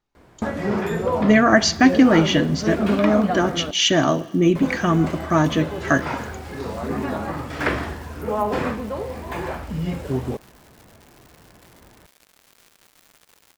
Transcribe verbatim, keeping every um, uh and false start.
There are speculations that Royal Dutch Shell may become a project partner.